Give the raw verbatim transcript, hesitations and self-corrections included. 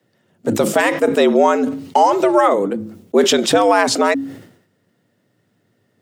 But the fact that they won on the road, which until last night